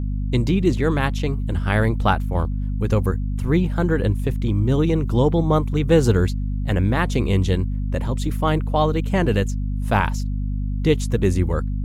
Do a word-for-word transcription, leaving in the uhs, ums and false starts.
Indeed is your matching and hiring platform with over three hundred fifty million global monthly visitors and a matching engine that helps you find quality candidates fast. Ditch the busy work.